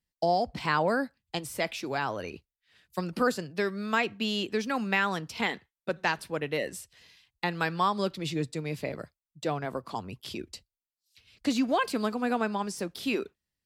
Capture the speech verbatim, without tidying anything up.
all power and sexuality from the person. There might be, there's no malintent, but that's what it is. And my mom looked at me, she goes, do me a favor. Don't ever call me cute. Because you want to. I'm like, oh my God, my mom is so cute.